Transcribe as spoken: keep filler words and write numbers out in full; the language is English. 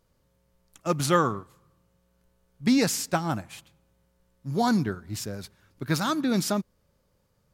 Observe. Be astonished. Wonder, he says, because I'm doing something